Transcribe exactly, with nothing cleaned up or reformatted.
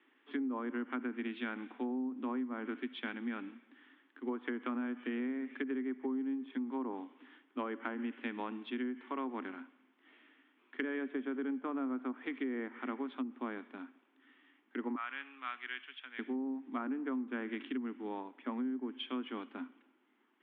즉 너희를 받아들이지 않고 너희 말도 듣지 않으면 그곳을 떠날 때에 그들에게 보이는 증거로 너희 발밑에 먼지를 털어버려라. 그래야 제자들은 떠나가서 회개하라고 선포하였다. 그리고 많은 마귀를 쫓아내고 많은 병자에게 기름을 부어 병을 고쳐 주었다.